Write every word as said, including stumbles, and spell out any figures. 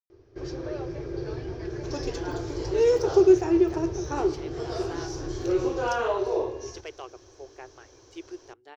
จะไปต่อกับโครงการใหม่ที่เพิ่งทำได้